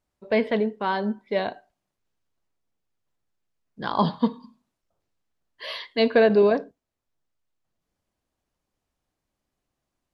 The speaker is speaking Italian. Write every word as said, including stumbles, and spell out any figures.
Pensa all'infanzia. No, ne hai ancora due.